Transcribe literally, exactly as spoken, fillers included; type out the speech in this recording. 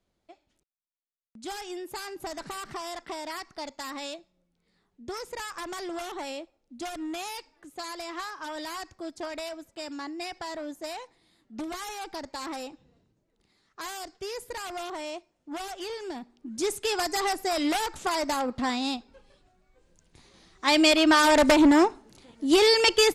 जो इंसान सदका खैर खैरात करता है। दूसरा अमल वो है जो नेक सालेहा औलाद को छोड़े उसके मरने पर उसे दुआएं करता है। और तीसरा वो है वो इल्म जिसकी वजह से लोग फायदा उठाएं। ऐ मेरी माँ और बहनों, इल्म की